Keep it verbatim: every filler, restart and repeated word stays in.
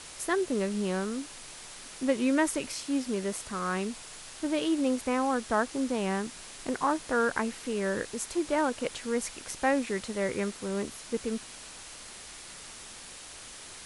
something of him. But you must excuse me this time, for the evenings now are dark and damp, and Arthur, I fear, is too delicate to risk exposure to their influence with him.